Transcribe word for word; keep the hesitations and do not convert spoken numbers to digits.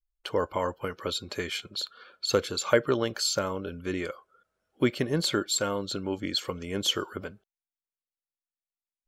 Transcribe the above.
to our PowerPoint presentations, such as hyperlinks, sound, and video. We can insert sounds and movies from the Insert ribbon.